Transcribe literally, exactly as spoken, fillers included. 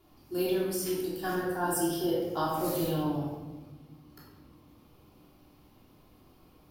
Later received a kamikaze hit off Ogeomo.